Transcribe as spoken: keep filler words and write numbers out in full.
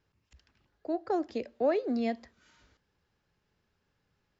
куколки ой нет